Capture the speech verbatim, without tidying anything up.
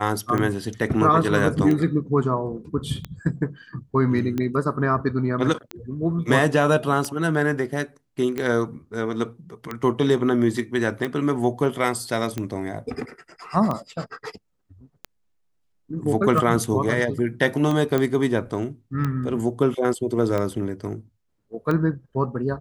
Dance पे मैं जैसे टेक्नो पे ट्रांस चला में बस जाता हूँ। म्यूजिक में खो जाओ कुछ कोई मीनिंग हम्म, नहीं, बस अपने आप ही दुनिया में मतलब खो जाओ। वो भी मैं बहुत। ज्यादा ट्रांस में ना, मैंने देखा है कहीं अ, अ, मतलब टोटली अपना म्यूजिक पे जाते हैं, पर मैं वोकल ट्रांस ज्यादा सुनता हूँ यार। हाँ अच्छा। वोकल वोकल ट्रांस ट्रांस हो बहुत गया, या अच्छी। फिर टेक्नो में कभी कभी जाता हूँ, पर हम्म। वोकल ट्रांस में थोड़ा ज्यादा सुन लेता हूँ। वोकल में बहुत बढ़िया।